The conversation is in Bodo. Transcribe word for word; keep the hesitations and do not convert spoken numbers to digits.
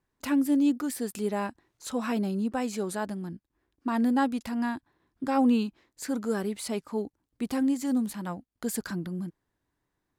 बिथांजोनि गोसोज्लिरा सहायनायनि बायजोआव जादोंमोन, मानोना बिथाङा गावनि सोरगोआरि फिसायखौ बिथांनि जोनोम सानाव गोसोखांदोंमोन।